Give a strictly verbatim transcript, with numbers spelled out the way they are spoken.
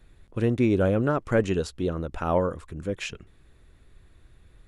But indeed I am not prejudiced beyond the power of conviction.